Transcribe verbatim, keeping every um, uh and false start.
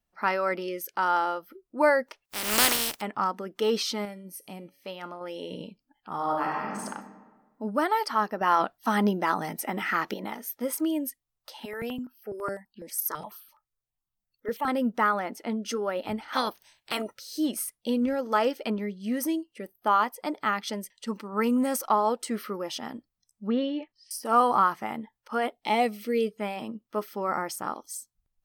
priorities of work and money and obligations and family, all that kind of stuff. When I talk about finding balance and happiness, this means caring for yourself. You're finding balance and joy and health and peace in your life, and you're using your thoughts and actions to bring this all to fruition. We so often put everything before ourselves.